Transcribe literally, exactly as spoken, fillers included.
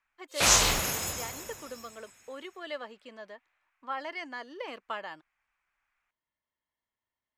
രണ്ട് കുടുംബങ്ങളും ഒരുപോലെ വഹിക്കുന്നത് വളരെ നല്ല ഏർപ്പാടാണ്.